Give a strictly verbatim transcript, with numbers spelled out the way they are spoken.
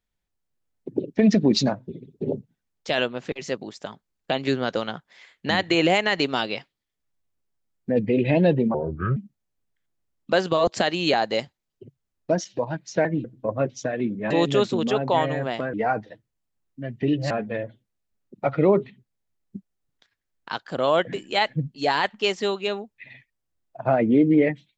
फिर से पूछना। चलो मैं फिर से पूछता हूँ, कंफ्यूज मत होना। ना दिल है ना दिमाग है, न दिल है न दिमाग है, बस बहुत सारी याद है। बस बहुत सारी बहुत सारी याद है, न सोचो सोचो दिमाग कौन हूं है मैं। पर याद है, न दिल है याद है। अखरोट। अखरोट यार, याद कैसे हो गया वो? हाँ ये भी है।